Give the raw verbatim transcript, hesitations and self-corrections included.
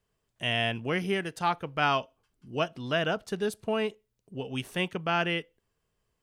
And we're here to talk about what led up to this point, what we think about it,